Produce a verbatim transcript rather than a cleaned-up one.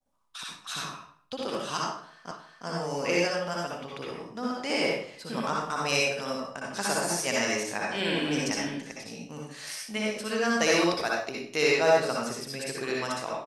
は、トトロはあ、あの、映画の中のトトロので、そのあ雨の、あの傘出すじゃないですか、お姉ちゃんって感じに。うん、で、それなんだよとかって言って、ガイドさんが説明してくれました。